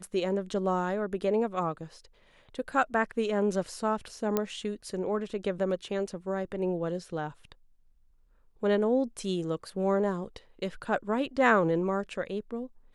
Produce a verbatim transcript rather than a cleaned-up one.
the end of July or beginning of August, to cut back the ends of soft summer shoots in order to give them a chance of ripening what is left. When an old tea looks worn out, if cut right down in March or April,